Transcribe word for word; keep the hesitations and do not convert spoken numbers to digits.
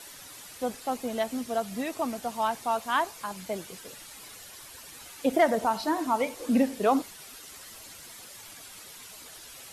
Så sannsynligheten for at du kommer til å ha et fag her er veldig stor. I tredje etasje har vi grupperom.